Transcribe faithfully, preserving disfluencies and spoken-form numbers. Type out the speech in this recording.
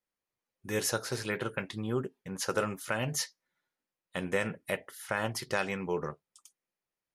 Their success later continued in southern France and then at the France-Italian border.